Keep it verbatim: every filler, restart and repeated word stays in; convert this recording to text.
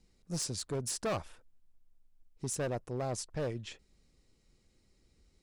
"This is good stuff," he said at the last page.